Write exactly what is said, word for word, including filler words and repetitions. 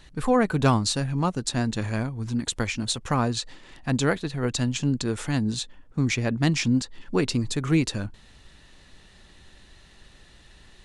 Before I could answer, her mother turned to her with an expression of surprise, and directed her attention to the friends whom she had mentioned, waiting to greet her.